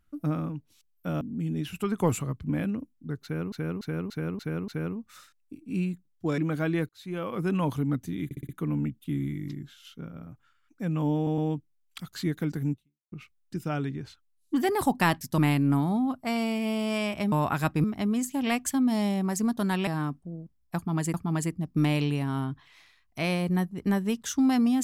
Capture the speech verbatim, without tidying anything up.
Α, α, είναι ίσως το δικό σου αγαπημένο, δεν ξέρω, ξέρω, ξέρω, ξέρω, ξέρω, ξέρω. Ή που έχει μεγάλη αξία, δεν εννοώ χρηματική, οικονομική, εννοώ αξία καλλιτεχνική. Τι θα έλεγες? Δεν έχω κάτι το μένο. Ε, αγαπη, εμείς διαλέξαμε μαζί με τον Αλέα που έχουμε μαζί, έχουμε μαζί την επιμέλεια ε, να, να δείξουμε μια